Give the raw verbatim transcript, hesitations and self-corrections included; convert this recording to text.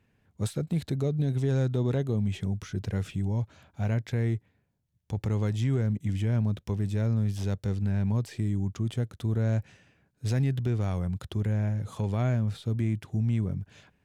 W ostatnich tygodniach wiele dobrego mi się przytrafiło, a raczej poprowadziłem i wziąłem odpowiedzialność za pewne emocje i uczucia, które zaniedbywałem, które chowałem w sobie i tłumiłem.